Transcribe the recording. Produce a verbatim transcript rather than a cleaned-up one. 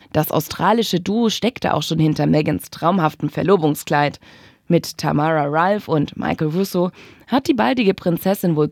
Das australische Duo steckte auch schon hinter Megans traumhaftem Verlobungskleid. Mit Tamara Ralph und Michael Russo hat die baldige Prinzessin wohl